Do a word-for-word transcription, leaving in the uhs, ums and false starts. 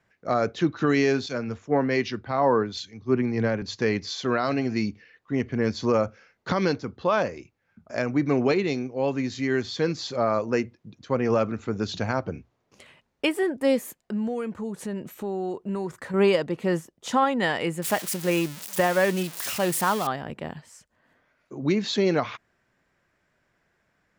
uh, two Koreas and the four major powers, including the United States, surrounding the Korean Peninsula come into play. And we've been waiting all these years since uh, late twenty eleven for this to happen. Isn't this more important for North Korea because China is effectively their only close ally, I guess? We've seen a